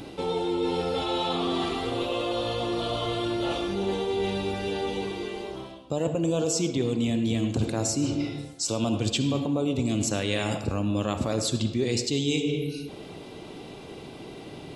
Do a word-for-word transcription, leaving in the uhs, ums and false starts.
Para pendengar Sidonian yang terkasih, selamat berjumpa kembali dengan saya, Romo Rafael Sudibyo S C Y,